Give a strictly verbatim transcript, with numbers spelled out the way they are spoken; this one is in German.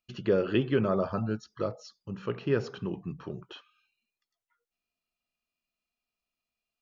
wichtiger regionaler Handelsplatz und Verkehrsknotenpunkt.